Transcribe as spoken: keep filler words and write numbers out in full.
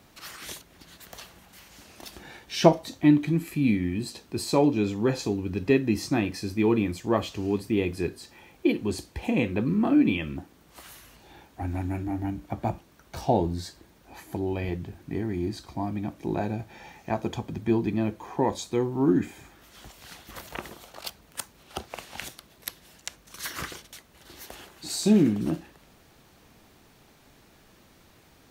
Shocked and confused, the soldiers wrestled with the deadly snakes as the audience rushed towards the exits. It was pandemonium. Run, run, run, run, run. Up, up. Cos fled. There he is, climbing up the ladder, out the top of the building and across the roof. Soon,